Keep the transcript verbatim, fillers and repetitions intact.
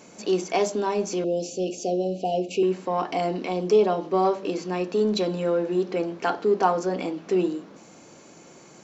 is S nine zero six seven five three four M and date of birth is nineteen January two thousand three.